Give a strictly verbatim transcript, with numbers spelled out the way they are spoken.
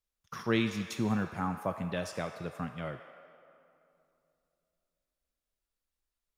crazy two hundred pound fucking desk out to the front yard.